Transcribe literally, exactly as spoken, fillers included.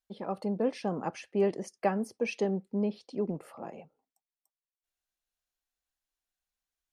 Sich auf dem Bildschirm abspielt, ist ganz bestimmt nicht jugendfrei.